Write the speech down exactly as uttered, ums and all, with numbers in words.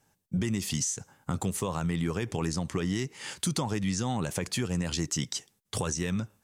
Bénéfice, un confort amélioré pour les employés tout en réduisant la facture énergétique. Troisième,